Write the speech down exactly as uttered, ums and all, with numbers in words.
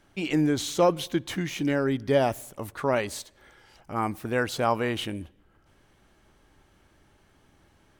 in this substitutionary death of Christ um, for their salvation.